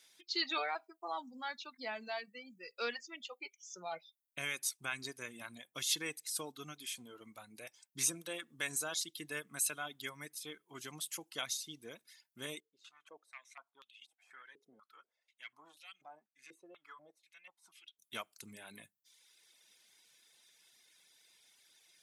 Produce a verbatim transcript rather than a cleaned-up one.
Türkçe, coğrafya falan bunlar çok yerlerdeydi. Öğretimin çok etkisi var. Evet, bence de yani aşırı etkisi olduğunu düşünüyorum ben de. Bizim de benzer şekilde mesela geometri hocamız çok yaşlıydı ve işini çok savsaklıyordu, hiçbir şey öğretmiyordu. Ya bu yüzden ben lisede geometriden hep sıfır yaptım yani.